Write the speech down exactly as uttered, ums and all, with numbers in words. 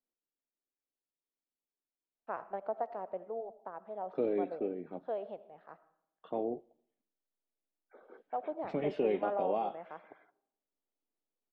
ค่ะมันก็จะกลายเป็นรูปตามให้เราเคยเคซื้อมาเลยยครับเคยเห็นไหมคะเขา แล้วคุณอยากเค ไม่เคยซื้อมาลองยครับแต่ว่าดูไหมคะ